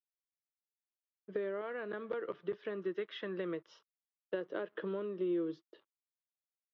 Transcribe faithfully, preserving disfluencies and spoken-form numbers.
There are a number of different detection limits that are commonly used.